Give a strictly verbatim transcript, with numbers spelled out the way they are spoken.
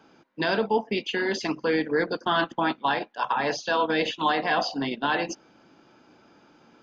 Notable features include Rubicon Point Light, the highest elevation lighthouse in the United States.